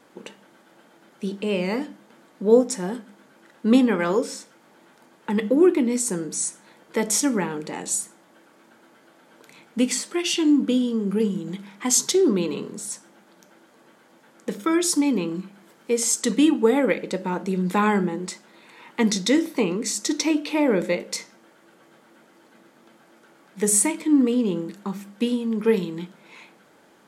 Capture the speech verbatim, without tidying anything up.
the air, water, minerals, and organisms that surround us. The expression being green has two meanings. The first meaning is to be worried about the environment and to do things to take care of it. The second meaning of being green